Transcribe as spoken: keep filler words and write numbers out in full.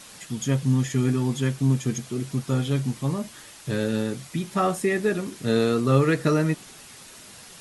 bulacak mı, şöyle olacak mı, çocukları kurtaracak mı falan. Ee, bir tavsiye ederim. Ee, Laura Calami